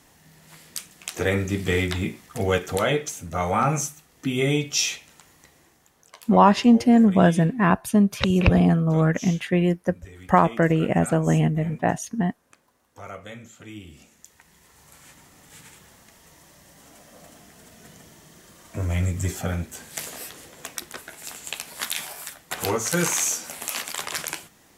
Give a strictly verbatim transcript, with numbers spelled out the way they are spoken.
Trendy Baby Wet Wipes, Balanced pH. Washington was an absentee landlord and treated the property as a land investment. Paraben-free. Many different process.